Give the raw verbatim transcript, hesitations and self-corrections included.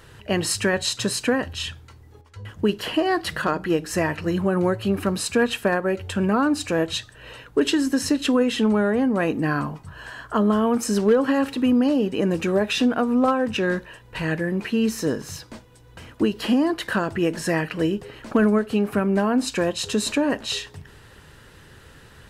and stretch to stretch. We can't copy exactly when working from stretch fabric to non-stretch, which is the situation we're in right now. Allowances will have to be made in the direction of larger pattern pieces. We can't copy exactly when working from non-stretch to stretch.